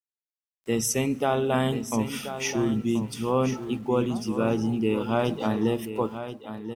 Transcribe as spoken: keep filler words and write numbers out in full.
The center line-off should be drawn equally dividing the right and left court.